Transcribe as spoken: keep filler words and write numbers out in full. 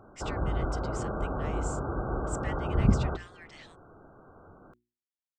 extra minute to do something nice, spending an extra dollar to help.